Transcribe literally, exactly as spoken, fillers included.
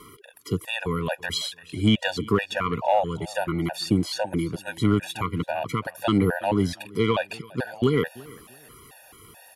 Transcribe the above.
to Theodore, like, there's, he does a great job at all that he's done. I mean, I've seen so many of his movies. We were just talking about Tropic Thunder and all these, they're like, they're hilarious.